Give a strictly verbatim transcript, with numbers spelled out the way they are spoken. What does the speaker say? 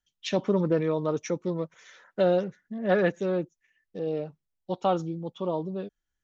Chopper mı deniyor onlara? Chopper mı? Ee, evet evet. Ee, o tarz bir motor aldım ve